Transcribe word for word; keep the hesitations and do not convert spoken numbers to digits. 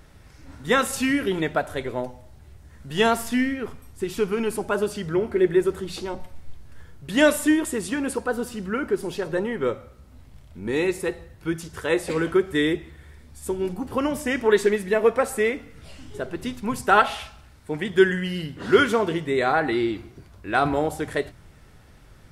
Bien sûr, il n'est pas très grand. Bien sûr, ses cheveux ne sont pas aussi blonds que les blés autrichiens. Bien sûr, ses yeux ne sont pas aussi bleus que son cher Danube. Mais cette petite raie sur le côté, son goût prononcé pour les chemises bien repassées, sa petite moustache font vite de lui le gendre idéal et l'amant secret.